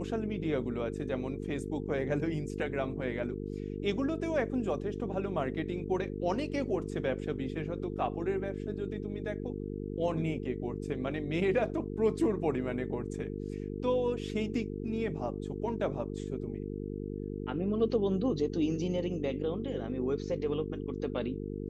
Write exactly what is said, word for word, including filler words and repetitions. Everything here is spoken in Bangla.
সোশ্যাল মিডিয়াগুলো আছে, যেমন ফেসবুক হয়ে গেল, ইনস্টাগ্রাম হয়ে গেল, এগুলোতেও এখন যথেষ্ট ভালো মার্কেটিং করে অনেকে করছে ব্যবসা। বিশেষত কাপড়ের ব্যবসা যদি তুমি দেখো, অনেকে করছে, মানে মেয়েরা তো প্রচুর পরিমাণে করছে। তো সেই দিক নিয়ে ভাবছো, কোনটা ভাবছো তুমি? আমি মূলত বন্ধু যেহেতু ইঞ্জিনিয়ারিং ব্যাকগ্রাউন্ডের, আমি ওয়েবসাইট ডেভেলপমেন্ট করতে পারি।